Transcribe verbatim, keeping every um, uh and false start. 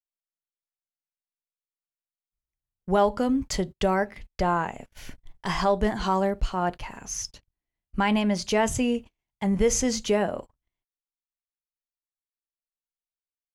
Welcome to Dark Dive, a Hellbent Holler podcast. My name is Jessie, and this is Joe.